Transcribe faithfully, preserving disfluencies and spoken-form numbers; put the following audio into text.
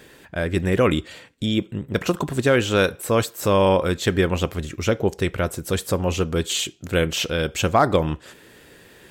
w jednej roli. I na początku powiedziałeś, że coś, co ciebie, można powiedzieć, urzekło w tej pracy, coś, co może być wręcz przewagą